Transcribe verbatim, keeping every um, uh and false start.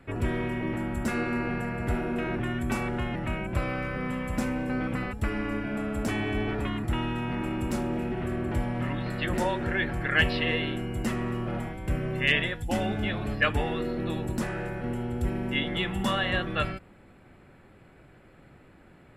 Грустью мокрых грачей переполнился воздух, и немая тоска